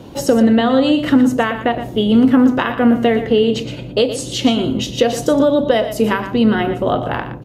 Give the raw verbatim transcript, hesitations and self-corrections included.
So when the melody comes back, that theme comes back on the third page, it's changed just a little bit, so you have to be mindful of that.